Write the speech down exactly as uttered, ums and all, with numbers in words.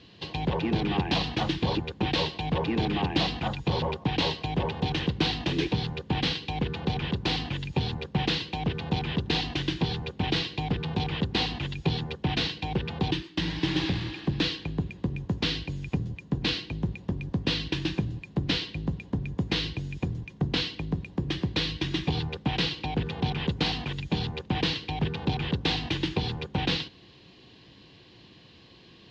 Inner mind. Inner mind.